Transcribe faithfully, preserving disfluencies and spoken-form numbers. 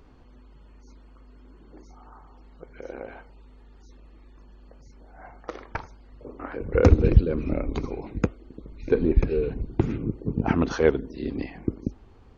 لما التأليف أحمد خير الديني.